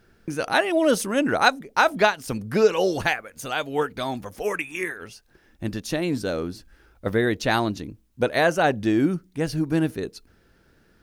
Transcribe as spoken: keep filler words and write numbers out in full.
He said, I didn't want to surrender. I've I've got some good old habits that I've worked on for forty years. And to change those are very challenging. But as I do, guess who benefits?